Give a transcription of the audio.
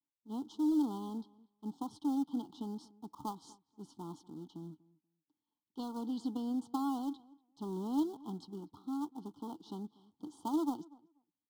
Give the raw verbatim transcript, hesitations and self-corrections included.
nurturing the land and fostering connections across this vast region. Get ready to be inspired, to learn and to be a part of a collection that celebrates